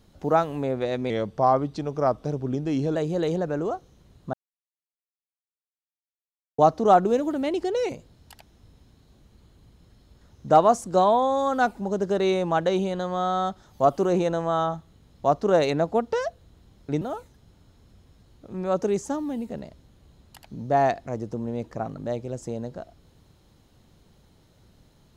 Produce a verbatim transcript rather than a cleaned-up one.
පුරන් මේ මේ පාවිච්චි නොකර අත්හැරපු ලිඳ ඉහළ ඉහළ ඉහළ බැලුවා. වතුර අඩු වෙනකොට මැනික නේ. දවස් ගාණක් මොකද කරේ? මඩ ඉහෙනවා, වතුර ඉහෙනවා. වතුර එනකොට ලිඳ මේ වතුර ඉස්සම් මැනික නෑ. බෑ රජතුමනි මේක කරන්න බෑ කියලා සේනක